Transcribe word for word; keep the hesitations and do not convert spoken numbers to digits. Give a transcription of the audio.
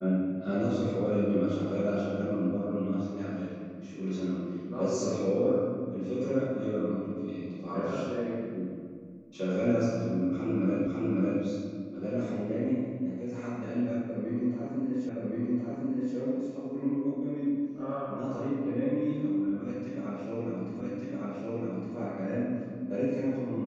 أنا أنا نفس الحوار يا ابني ما شغال أنا شغال من بره المؤسسة عادي مش شغل ثانوي. بس أصلا. الحوار الفكرة أيوة يا معلم في إيه أنت شغال متعرفش. فين؟ شغال يا اسطى في محل ملا... محل ملابس. ما ده اللي خلاني يعني كذا حد قال لي اكبر مني، انت عارف ان الشباب مني انت عارف ان الشباب اصحابي كلهم بيبقوا اكبر مني. اه. انا طريقه كلامي او لما اجي اتفق على شغل او اتفق اتفق على شغل او اتفق على كلام، طريقه كلامي هتبقى